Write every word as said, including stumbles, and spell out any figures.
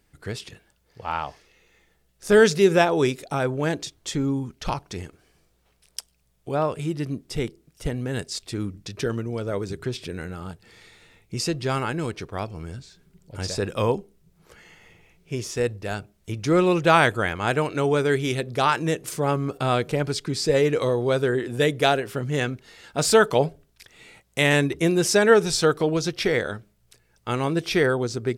a Christian. Wow. Thursday of that week, I went to talk to him. Well, he didn't take ten minutes to determine whether I was a Christian or not. He said, John, I know what your problem is. What's I that? said, oh? He said, uh, he drew a little diagram. I don't know whether he had gotten it from uh, Campus Crusade or whether they got it from him. A circle, and in the center of the circle was a chair, and on the chair was a big